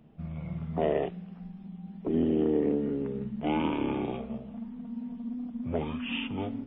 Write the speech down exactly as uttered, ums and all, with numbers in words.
not all there myself.